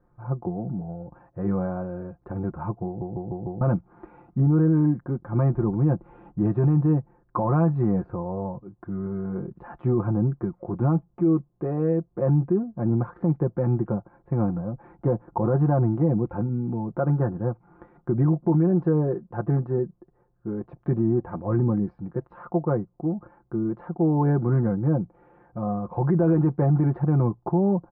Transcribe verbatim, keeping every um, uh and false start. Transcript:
하고 뭐 에이오아르 장르도 하고 하는 이 노래를 그 가만히 들어보면 예전에 이제 거라지에서 그 자주 하는 그 고등학교 때 밴드 아니면 학생 때 밴드가 생각나요. 그러니까 거라지라는 게 뭐 단 뭐 다른 게 아니라 그 미국 보면은 이제 다들 이제 그 집들이 다 멀리 멀리 있으니까 차고가 있고 그 차고의 문을 열면 어 거기다가 이제 밴드를 차려놓고